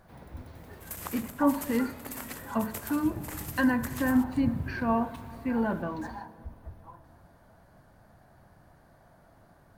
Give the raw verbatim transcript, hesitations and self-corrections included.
It consists of two unaccented short syllables.